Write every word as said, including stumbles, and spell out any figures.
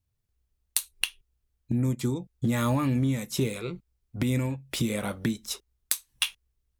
nucu nyawang mia acel bino pyera abic